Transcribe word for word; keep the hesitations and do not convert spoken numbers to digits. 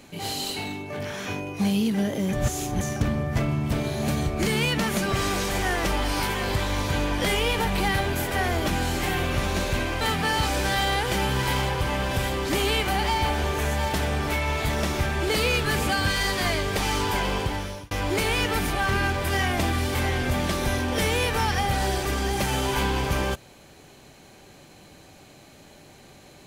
Ich liebe es. Liebe sucht dich, Liebe kämpft dich, bewirkt mich. Liebe es, Liebe soll nicht, Liebe fragt dich, Liebe es.